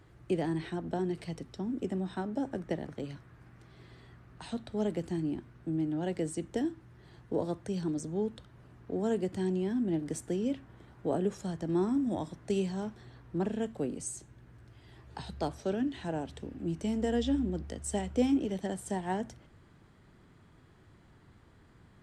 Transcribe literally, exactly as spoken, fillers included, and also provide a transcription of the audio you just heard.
إذا أنا حابة نكهة التوم، إذا مو حابة أقدر ألغيها. أحط ورقة تانية من ورق الزبدة وأغطيها مزبوط، وورقة تانية من القصدير وألفها تمام وأغطيها مرة كويس. أحطها في فرن حرارته مئتين درجة مدة ساعتين إلى ثلاث ساعات.